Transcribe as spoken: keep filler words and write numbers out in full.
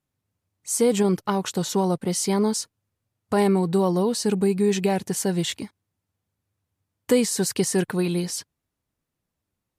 Sėdžiu ant aukšto suolo prie sienos, paėmiau du alaus ir baigiu išgerti saviškį. Tai suskis ir kvailys.